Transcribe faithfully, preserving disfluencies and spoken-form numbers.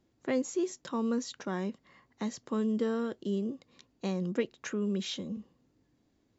Francis Thomas Drive Asphodel Inn and Breakthrough Mission